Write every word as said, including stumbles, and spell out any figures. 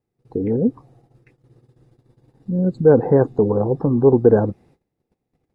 There. That's about half the weld, and a little bit out of